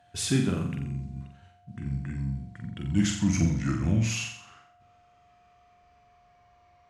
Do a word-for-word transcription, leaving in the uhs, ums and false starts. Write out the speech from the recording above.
C'est d'un, d'une, d'une, d'une explosion de violence